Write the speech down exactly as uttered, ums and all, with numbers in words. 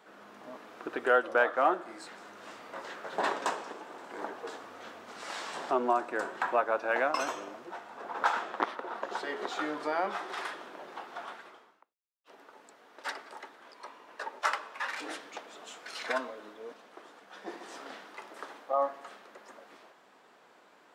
Put the guards back on. Unlock your lockout tag out, right? Safety shields on. One way to do it. Power.